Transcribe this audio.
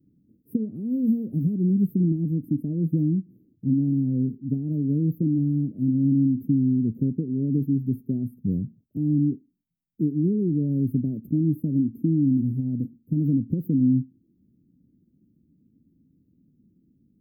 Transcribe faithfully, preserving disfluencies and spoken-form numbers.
So I have, I've had an interest in magic since I was young, and then I got away from that and went into the corporate world, as we've discussed. Yeah. And it really was about twenty seventeen, I had kind of an epiphany